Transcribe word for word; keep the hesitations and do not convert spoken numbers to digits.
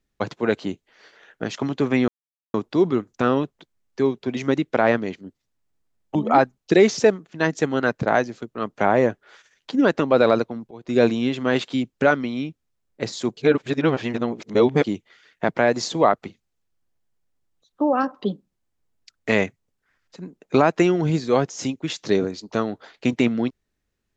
forte por aqui. Mas como tu vem em outubro, então tu- teu turismo é de praia mesmo. O- Hum, Há três se- finais de semana atrás eu fui para uma praia que não é tão badalada como Porto de Galinhas, mas que para mim é super. Já de novo, a gente não é Uber aqui. É a praia de Suape. Suape. É. Lá tem um resort cinco estrelas. Então, quem tem muito